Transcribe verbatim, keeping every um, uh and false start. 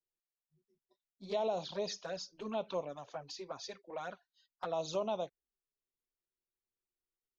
Hi ha les restes d'una torre defensiva circular a la zona de.